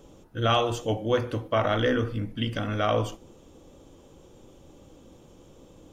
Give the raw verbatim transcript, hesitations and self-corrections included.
Lados opuestos paralelos implican lados